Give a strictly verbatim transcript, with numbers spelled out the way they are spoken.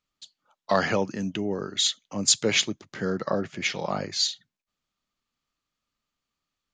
are held indoors on specially prepared artificial ice.